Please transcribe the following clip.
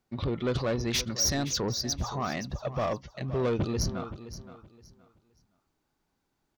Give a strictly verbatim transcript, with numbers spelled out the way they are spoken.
include localization of sound sources behind, above, and below the listener.